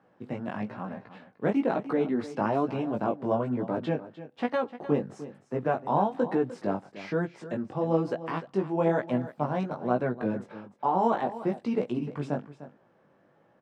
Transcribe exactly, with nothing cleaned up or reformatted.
Anything iconic. Ready to upgrade your style game without blowing your budget? Check out Quince. They've got all the good stuff, shirts and polos, activewear, and fine leather goods, all at fifty to eighty percent